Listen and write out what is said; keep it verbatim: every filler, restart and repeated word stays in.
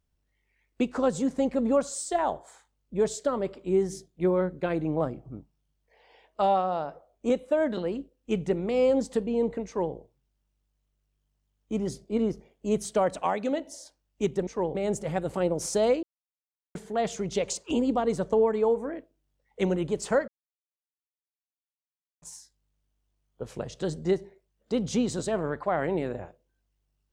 because you think of yourself. Your stomach is your guiding light. Uh, it thirdly, it demands to be in control. It is, it is, it starts arguments. It demands to have the final say. Your flesh rejects anybody's authority over it. And when it gets hurt, the flesh. Does, did, did Jesus ever require any of that?